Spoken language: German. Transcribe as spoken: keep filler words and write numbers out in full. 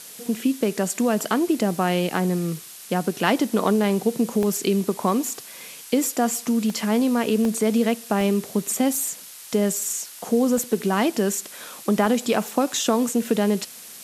Ein Feedback, das du als Anbieter bei einem ja, begleiteten Online-Gruppenkurs eben bekommst, ist, dass du die Teilnehmer eben sehr direkt beim Prozess des Kurses begleitest und dadurch die Erfolgschancen für deine